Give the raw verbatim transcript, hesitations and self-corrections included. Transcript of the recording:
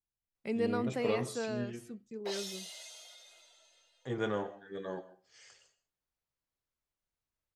Ainda E, não mas tem pronto, essa e subtileza. ainda não, ainda não.